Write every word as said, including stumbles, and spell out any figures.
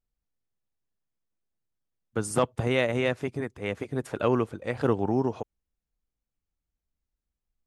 بالظبط، هي هي فكرة هي فكرة في الأول وفي الآخر غرور وحب.